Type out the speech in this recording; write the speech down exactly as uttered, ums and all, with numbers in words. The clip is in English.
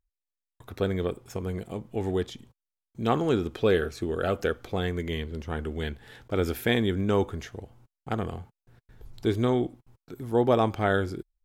complaining about something over which not only do the players who are out there playing the games and trying to win, but as a fan, you have no control. I don't know. There's no robot umpires.